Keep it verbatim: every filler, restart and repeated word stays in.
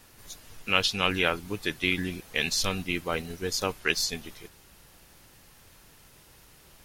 Nationally as both a daily and Sunday by Universal Press Syndicate.